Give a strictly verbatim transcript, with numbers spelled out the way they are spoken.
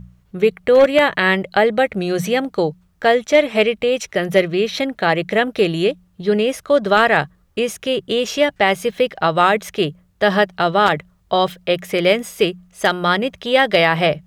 Victoria and Albert museum को culture heritage conservation कार्यक्रम के लिए यूनेस्को द्वारा इसके एशिया पैसिफ़िक अवार्ड्स के तहत अवार्ड ऑफ़ एक्सीलेंस से सम्मानित किया गया है।